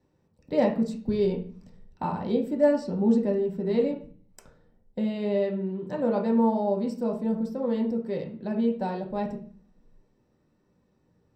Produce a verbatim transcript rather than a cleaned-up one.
Rieccoci qui a Infidels, la musica degli infedeli. E, allora, abbiamo visto fino a questo momento che la vita e la poetica